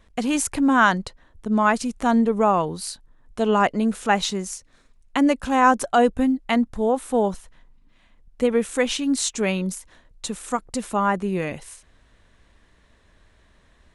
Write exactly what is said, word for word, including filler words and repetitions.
At his command the mighty thunder rolls, the lightning flashes, and the clouds open and pour forth their refreshing streams to fructify the earth.